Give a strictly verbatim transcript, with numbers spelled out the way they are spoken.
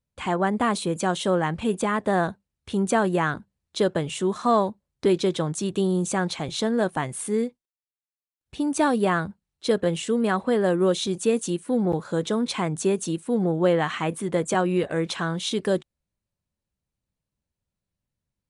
台湾大学教授蓝佩嘉的《拼教养》这本书后，对这种既定印象产生了反思。《拼教养》这本书描绘了弱势阶级父母和中产阶级父母为了孩子的教育而尝试各